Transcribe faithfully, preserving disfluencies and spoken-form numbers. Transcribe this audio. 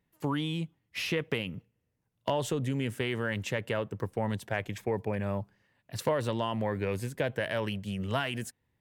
free shipping. Also, do me a favor and check out the Performance Package four point oh. As far as the lawnmower goes, it's got the L E D light. It's